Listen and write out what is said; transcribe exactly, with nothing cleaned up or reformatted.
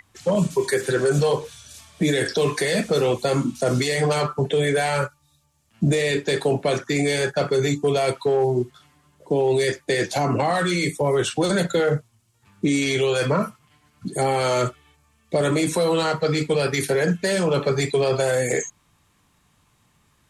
porque es tremendo director que es, pero tam, también la oportunidad de, de compartir esta película con, con este Tom Hardy, Forrest Whitaker y lo demás. Uh, para mí fue una película diferente, una película de